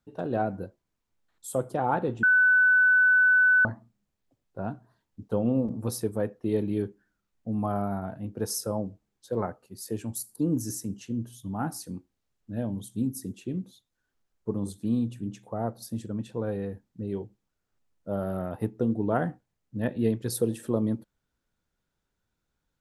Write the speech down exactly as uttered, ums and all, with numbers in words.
detalhada. Só que a área de... tá? Então, você vai ter ali uma impressão, sei lá, que seja uns quinze centímetros no máximo, né? Uns vinte centímetros, por uns vinte, vinte e quatro, assim, geralmente ela é meio uh, retangular, né? E a impressora de filamento